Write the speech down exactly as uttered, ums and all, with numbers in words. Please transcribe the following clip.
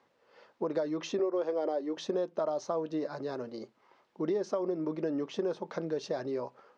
우리가 육신으로 행하나 육신에 따라 싸우지 아니하노니 우리의 싸우는 무기는 육신에 속한 것이 아니요